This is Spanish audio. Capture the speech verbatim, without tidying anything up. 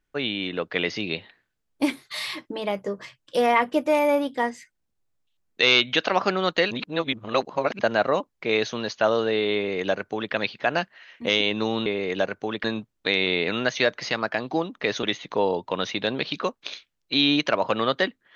y lo que le sigue. Mira tú, eh, ¿a qué te dedicas? Eh, yo trabajo en un hotel, Niño Vivanco, Quintana Roo, que es un estado de la República Mexicana, Ujú. en un, eh, la República, en, eh, en una ciudad que se llama Cancún, que es turístico conocido en México, y trabajo en un hotel.